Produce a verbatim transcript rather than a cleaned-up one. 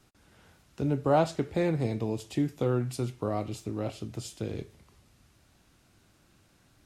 The Nebraska Panhandle is two-thirds as broad as the rest of the state.